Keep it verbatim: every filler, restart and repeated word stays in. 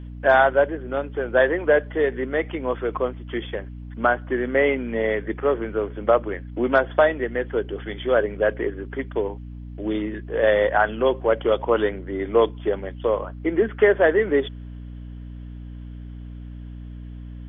Uh, that is nonsense. I think that uh, the making of a constitution must remain uh, the province of Zimbabweans. We must find a method of ensuring that as a people we uh, unlock what you are calling the logjam and so on. In this case, I think they should